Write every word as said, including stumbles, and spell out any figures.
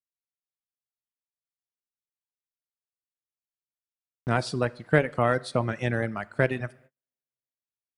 Now I selected credit card, so I'm going to enter in my credit information.